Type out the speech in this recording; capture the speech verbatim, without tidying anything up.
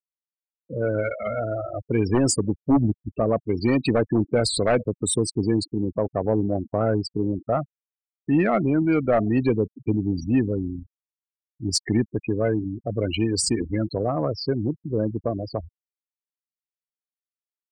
é, a, a presença do público que está lá presente, vai ter um test ride para pessoas que quiserem experimentar o cavalo, montar e experimentar, e além da mídia da televisiva e, e escrita que vai abranger esse evento lá, vai ser muito grande para a nossa